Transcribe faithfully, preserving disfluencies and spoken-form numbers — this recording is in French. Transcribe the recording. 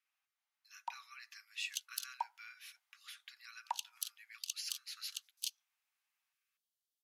La parole est à Monsieur Alain Leboeuf, pour soutenir l'amendement numéro cent soixante.